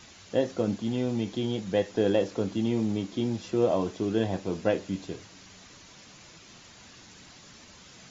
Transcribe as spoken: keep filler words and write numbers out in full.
Let's continue making it better. Let's continue making sure our children have a bright future.